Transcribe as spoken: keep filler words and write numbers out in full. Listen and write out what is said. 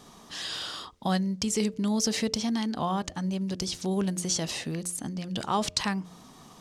Und diese Hypnose führt dich an einen Ort, an dem du dich wohl und sicher fühlst, an dem du auftanken